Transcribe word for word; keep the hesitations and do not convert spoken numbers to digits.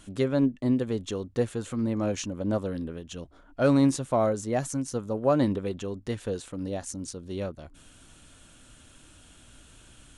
a given individual differs from the emotion of another individual, only insofar as the essence of the one individual differs from the essence of the other.